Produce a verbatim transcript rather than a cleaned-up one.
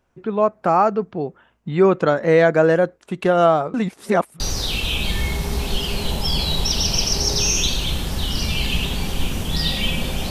Pilotado, pô. E outra, é a galera fica ali,